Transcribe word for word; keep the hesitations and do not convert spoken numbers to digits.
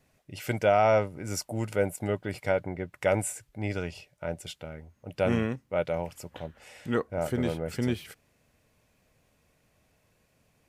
Ich finde, da ist es gut, wenn es Möglichkeiten gibt, ganz niedrig einzusteigen und dann mhm. weiter hochzukommen. Ja, ja finde ich, finde ich.